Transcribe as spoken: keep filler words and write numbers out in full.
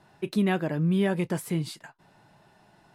泣きながら見上げた戦士だ。